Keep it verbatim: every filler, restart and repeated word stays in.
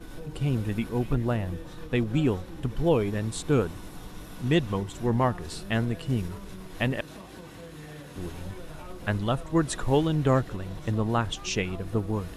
came to the open land, they wheeled, deployed, and stood. Midmost were Marcus and the king, and and leftwards Colin darkling in the last shade of the wood.